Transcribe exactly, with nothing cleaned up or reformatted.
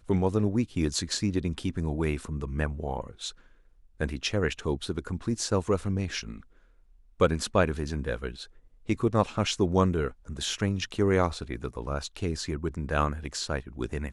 For more than a week he had succeeded in keeping away from the memoirs, and he cherished hopes of a complete self-reformation. But in spite of his endeavors, he could not hush the wonder and the strange curiosity that the last case he had written down had excited within him.